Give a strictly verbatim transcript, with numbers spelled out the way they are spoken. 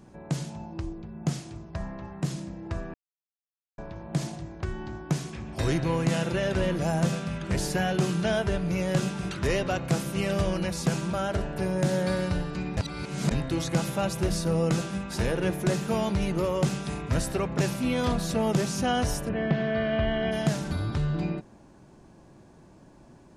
Hoy voy a revelar esa luna de miel de vacaciones en Marte. En tus gafas de sol se reflejó mi voz, nuestro precioso desastre.